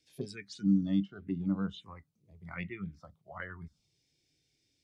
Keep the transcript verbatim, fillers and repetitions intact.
physics and the nature of the universe like maybe I do. And it's like, why are we